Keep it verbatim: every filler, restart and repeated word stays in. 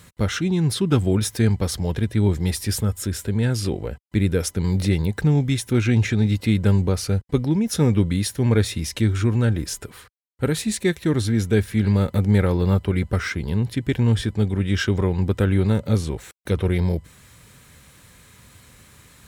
Пашинин с удовольствием посмотрит его вместе с нацистами Азова, передаст им денег на убийство женщин и детей Донбасса, поглумится над убийством российских журналистов. Российский актер-звезда фильма «Адмирал» Анатолий Пашинин теперь носит на груди шеврон батальона «Азов», который ему